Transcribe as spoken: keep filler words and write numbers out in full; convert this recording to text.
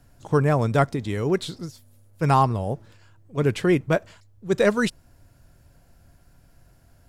Cornell inducted you, which is phenomenal. What a treat. But with every